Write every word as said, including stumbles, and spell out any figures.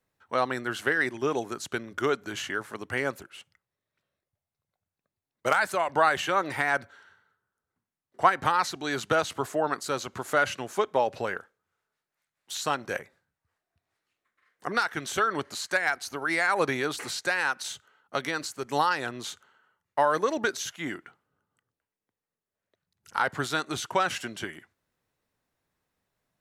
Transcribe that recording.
Well, I mean, there's very little that's been good this year for the Panthers. But I thought Bryce Young had quite possibly his best performance as a professional football player Sunday. I'm not concerned with the stats. The reality is the stats against the Lions are a little bit skewed. I present this question to you.